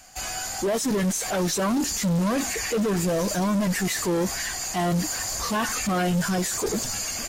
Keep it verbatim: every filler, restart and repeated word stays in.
Residents are zoned to North Iberville Elementary School and Plaquemine High School.